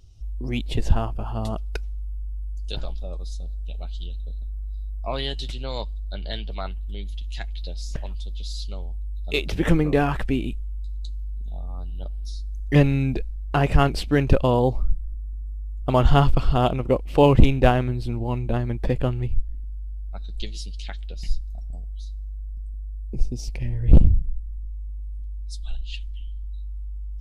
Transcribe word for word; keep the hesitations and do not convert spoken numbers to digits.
reaches half a heart. Did that on purpose to get back here quicker. Oh yeah, did you know an Enderman moved a cactus onto just snow? It's becoming dark, B. Ah, nuts. And I can't sprint at all. I'm on half a heart and I've got fourteen diamonds and one diamond pick on me. I could give you some cactus. That helps. This is scary. That's what it should be.